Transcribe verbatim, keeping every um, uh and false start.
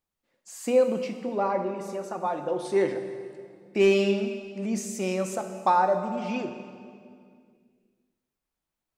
sendo titular de licença válida, ou seja, tem licença para dirigir.